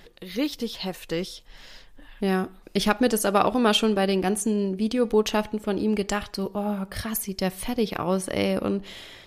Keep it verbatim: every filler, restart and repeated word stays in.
richtig heftig. Ja, ich habe mir das aber auch immer schon bei den ganzen Videobotschaften von ihm gedacht, so, oh krass, sieht der fertig aus, ey. Und